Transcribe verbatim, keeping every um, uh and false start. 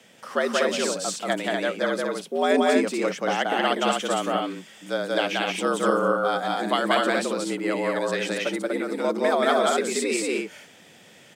credulous of Kenny. There, there, there was plenty of pushback, not just from the, the National Observer uh, and environmentalist media organizations, but even the Globe and Mail and others, C B C.